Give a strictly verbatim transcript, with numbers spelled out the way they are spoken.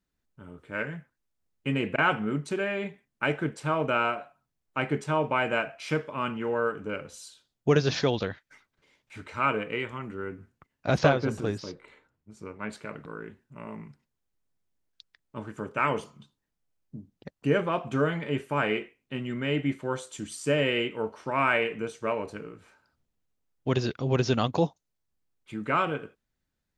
Okay. In a bad mood today, I could tell that I could tell by that chip on your this. What is a shoulder? You got it, eight hundred. I A feel like thousand, this is please. like this is a nice category. Um, okay, for a thousand. Give up during a fight, and you may be forced to say or cry this relative. What is it? What is an uncle? You got it.